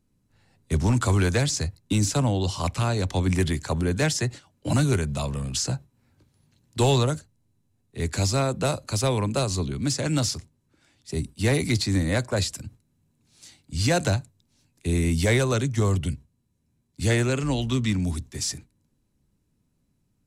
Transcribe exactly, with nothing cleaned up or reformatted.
E bunu kabul ederse, insanoğlu hata yapabilir kabul ederse, ona göre davranırsa doğal olarak e, kaza da kaza oranı da azalıyor. Mesela nasıl? İşte yaya geçidine yaklaştın ya da e, yayaları gördün. Yayaların olduğu bir muhittesin.